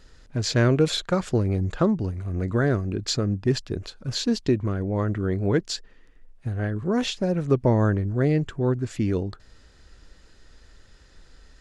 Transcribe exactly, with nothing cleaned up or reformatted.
A sound of scuffling and tumbling on the ground at some distance assisted my wandering wits, and I rushed out of the barn and ran toward the field.